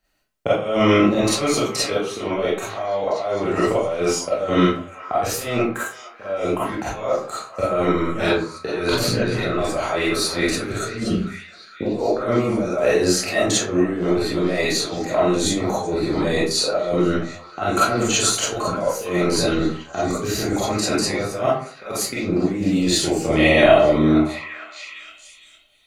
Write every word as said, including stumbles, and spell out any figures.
Um, in terms of tips on like how I would revise, um, I think uh, group work um, is, is is another how you say typically. What I mean by that is get into a room with your mates or get on a Zoom call with your mates um, and kind of just talk about things and, and go through content together. That's been really useful for me. Um,